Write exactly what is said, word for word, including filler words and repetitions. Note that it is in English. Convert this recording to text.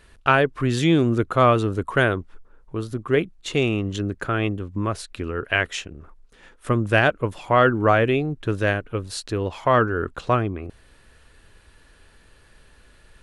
I presume the cause of the cramp was the great change in the kind of muscular action, from that of hard riding to that of still harder climbing.